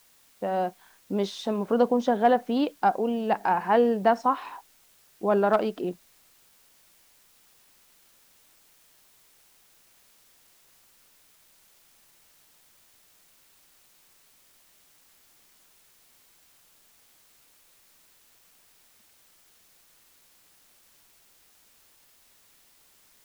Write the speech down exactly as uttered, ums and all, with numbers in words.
آه، مش المفروض اكون شغالة فيه، اقول لا. هل ده صح ولا رأيك ايه؟